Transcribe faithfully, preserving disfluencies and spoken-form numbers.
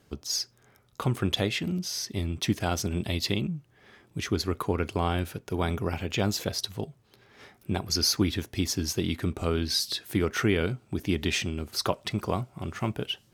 It's Confrontations in two thousand eighteen, which was recorded live at the Wangaratta Jazz Festival. And that was a suite of pieces that you composed for your trio with the addition of Scott Tinkler on trumpet.